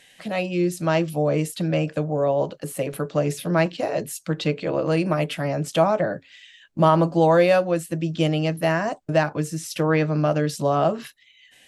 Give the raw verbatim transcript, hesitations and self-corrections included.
Can I use my voice to make the world a safer place for my kids, particularly my trans daughter? Mama Gloria was the beginning of that. That was a story of a mother's love.